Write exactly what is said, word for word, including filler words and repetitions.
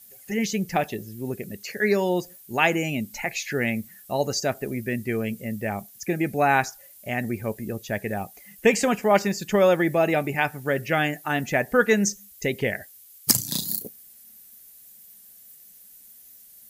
finishing touches as we look at materials, lighting, and texturing, all the stuff that we've been doing in Down. It's going to be a blast, and we hope that you'll check it out. Thanks so much for watching this tutorial, everybody. On behalf of Red Giant, I'm Chad Perkins. Take care.